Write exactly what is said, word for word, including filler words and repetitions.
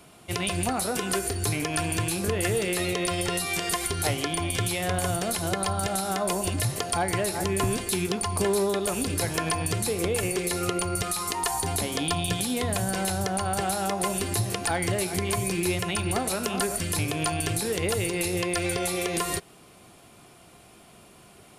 என்னை மறந்து நின்றே ஐயா உன் அழகு திருக்கோலம் கண்டே ஐயா உன் அழகில் என்னை மறந்து நின்றே